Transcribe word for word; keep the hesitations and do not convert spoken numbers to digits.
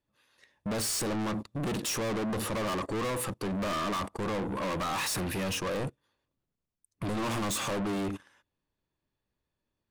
بس لما كبرت شويه بقيت بتفرج على كوره، فابتديت بقى العب كوره وابقى احسن فيها شويه. بنروح انا واصحابي